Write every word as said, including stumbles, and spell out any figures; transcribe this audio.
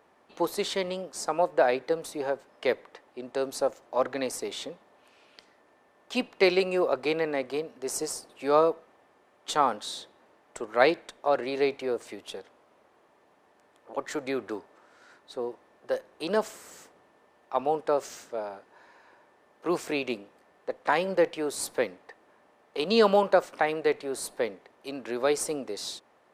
positioning some of the items you have kept in terms of organization, keep telling you again and again, this is your chance to write or rewrite your future. What should you do? So, the enough amount of uh, proofreading, the time that you spent, any amount of time that you spent in revising this